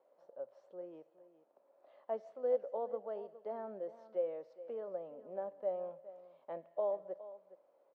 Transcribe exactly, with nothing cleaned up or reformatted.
of sleep. I slid all the way down the stairs, feeling nothing, and all the